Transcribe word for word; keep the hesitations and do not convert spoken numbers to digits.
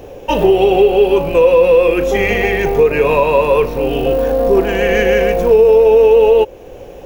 Ночи пряжу придет.